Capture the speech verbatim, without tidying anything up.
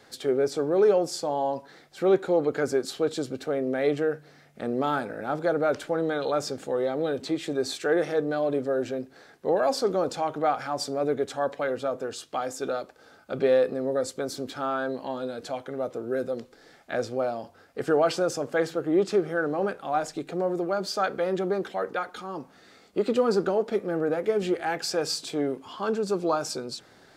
It's a really old song. It's really cool because it switches between major and minor. And I've got about a twenty minute lesson for you. I'm going to teach you this straight ahead melody version, but we're also going to talk about how some other guitar players out there spice it up a bit, and then we're going to spend some time on uh, talking about the rhythm as well. If you're watching this on Facebook or YouTube here in a moment, I'll ask you to come over to the website, banjo ben clark dot com. You can join as a Gold Peak member. That gives you access to hundreds of lessons.